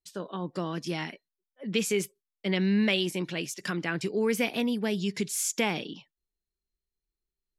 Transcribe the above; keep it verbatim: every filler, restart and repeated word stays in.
thought, oh God, yeah, this is an amazing place to come down to? Or is there any way you could stay?